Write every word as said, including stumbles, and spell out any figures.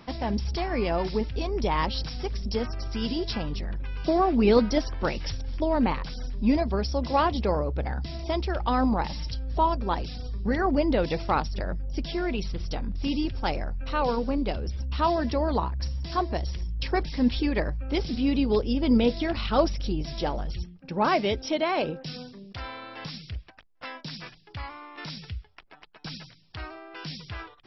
F M stereo with in-dash six-disc C D changer, four-wheel disc brakes, floor mats, universal garage door opener, center armrest, fog lights, rear window defroster, security system, C D player, power windows, power door locks, compass, trip computer. This beauty will even make your house keys jealous. Drive it today.